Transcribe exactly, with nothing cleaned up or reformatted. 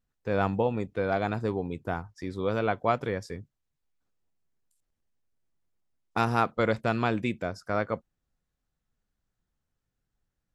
te dan vómito, te da ganas de vomitar. Si subes de la cuatro y así. Ajá, pero están malditas. Cada cap-